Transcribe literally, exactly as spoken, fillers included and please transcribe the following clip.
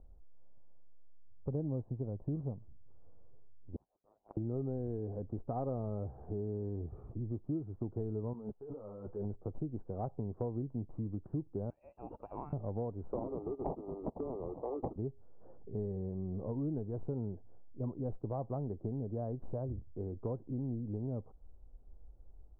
på den måde synes jeg, at være tvivlsom. Noget med, at det starter øh, i bestyrelseslokalet, hvor man sætter den strategiske retning for, hvilken type klub det er, og hvor det så er det. Øh, og uden at jeg sådan, jeg, jeg skal bare blankt erkende, at jeg er ikke særlig øh, godt inde i længere